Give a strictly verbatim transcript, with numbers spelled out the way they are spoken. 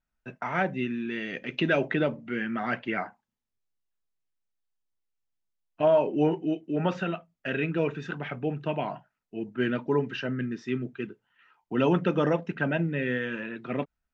عادي ال- كده او كده ب- معاك يعني. اه و... و... ومثلا الرنجة والفسيخ بحبهم طبعا، وبناكلهم في شم النسيم وكده. ولو انت جربت كمان، آه، جربت